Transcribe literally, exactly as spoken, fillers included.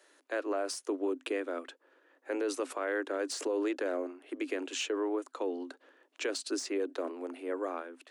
At last the wood gave out, and as the fire died slowly down, he began to shiver with cold, just as he had done when he arrived.